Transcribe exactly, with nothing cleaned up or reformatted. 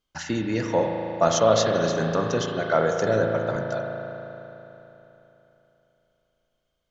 Ací Viejo pasó a ser desde entonces la cabecera departamental.